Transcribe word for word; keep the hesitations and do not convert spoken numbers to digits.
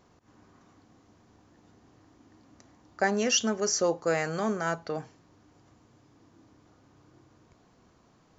конечно высокая но нато